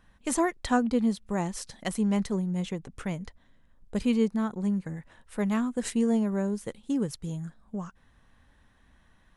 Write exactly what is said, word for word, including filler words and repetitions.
His heart tugged in his breast as he mentally measured the print, but he did not linger, for now the feeling arose that he was being watched.